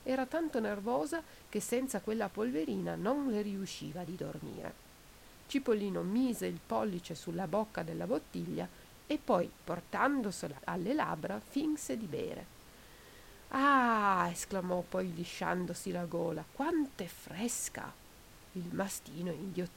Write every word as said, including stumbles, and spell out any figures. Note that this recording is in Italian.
Era tanto nervosa che senza quella polverina non le riusciva di dormire. Cipollino mise il pollice sulla bocca della bottiglia e poi, portandosela alle labbra, finse di bere. «Ah!» esclamò poi lisciandosi la gola. «Quanto è fresca!» Il mastino inghiottì